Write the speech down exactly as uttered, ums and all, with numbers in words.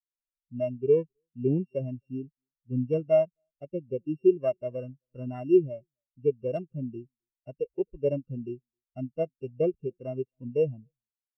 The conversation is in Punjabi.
ਮੈਂਗਰੋਵ ਲੂਣ ਸਹਿਣਸ਼ੀਲ, ਗੁੰਝਲਦਾਰ ਅਤੇ ਗਤੀਸ਼ੀਲ ਵਾਤਾਵਰਣ ਪ੍ਰਣਾਲੀ ਹੈ ਜੋ ਗਰਮ ਖੰਡੀ ਅਤੇ ਉਪ ਗਰਮ ਖੰਡੀ ਅੰਤਰ ਟਿੱਡਲ ਖੇਤਰਾਂ ਵਿੱਚ ਹੁੰਦੇ ਹਨ।